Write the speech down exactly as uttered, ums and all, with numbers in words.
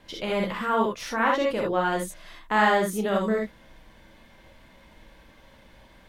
and how tragic it was as, you know, Mer-